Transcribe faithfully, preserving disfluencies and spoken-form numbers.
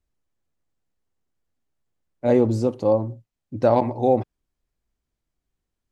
ايوه بالظبط اه. انت هو هو